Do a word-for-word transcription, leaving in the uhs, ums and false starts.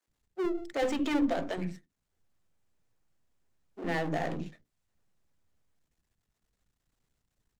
Casi que empatan. Nadal.